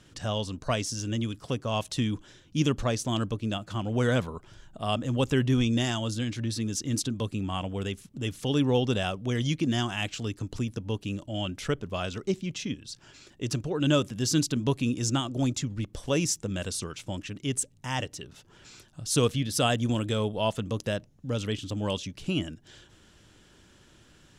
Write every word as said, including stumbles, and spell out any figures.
hotels and prices, and then you would click off to either Priceline or Booking dot com or wherever. Um, and what they're doing now is they're introducing this instant booking model where they've, they've fully rolled it out, where you can now actually complete the booking on TripAdvisor if you choose. It's important to note that this instant booking is not going to replace the meta search function. It's additive. Uh, so if you decide you want to go off and book that reservation somewhere else, you can.